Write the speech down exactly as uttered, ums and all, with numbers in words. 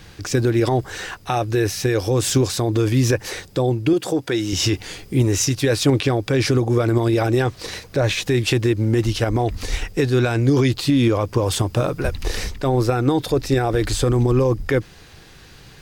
L'accès de l'Iran à de ses ressources en devises dans d'autres pays. Une situation qui empêche le gouvernement iranien d'acheter des médicaments et de la nourriture pour son peuple. Dans un entretien avec son homologue